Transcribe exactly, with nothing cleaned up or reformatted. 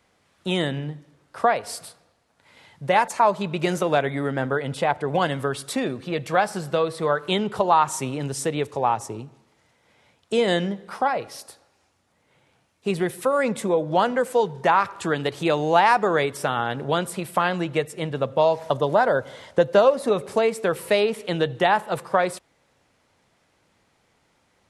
in Christ. That's how he begins the letter, you remember, in chapter one, in verse two. He addresses those who are in Colossae, in the city of Colossae, in Christ. He's referring to a wonderful doctrine that he elaborates on once he finally gets into the bulk of the letter, that those who have placed their faith in the death of Christ